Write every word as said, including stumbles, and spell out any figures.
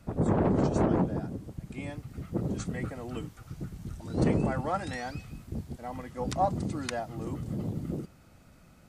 So just like that. Again, just making a loop. I'm going to take my running end and I'm going to go up through that loop.